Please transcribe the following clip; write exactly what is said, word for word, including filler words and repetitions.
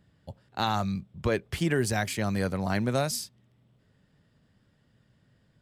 Um, but Peter's actually on the other line with us.